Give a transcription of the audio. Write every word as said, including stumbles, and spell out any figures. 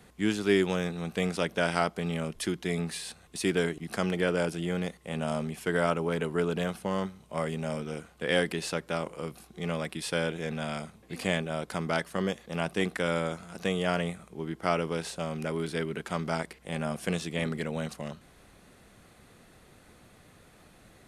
Usually when, when things like that happen, you know, two things. It's either you come together as a unit and um, you figure out a way to reel it in for them, or, you know, the, the air gets sucked out of, you know, like you said, and uh, we can't uh, come back from it. And I think uh, I think Yanni will be proud of us um, that we was able to come back and uh, finish the game and get a win for him.